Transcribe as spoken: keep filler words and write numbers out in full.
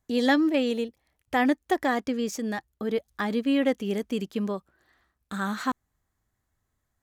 ഇളം വെയിലിൽ തണുത്ത കാറ്റ് വീശുന്ന ഒരു അരുവിയുടെ തീരത്ത് ഇരിക്കുമ്പോ, ആഹാ!